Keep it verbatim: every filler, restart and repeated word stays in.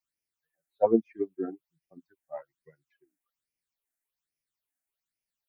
They had seven children and twenty-five grandchildren.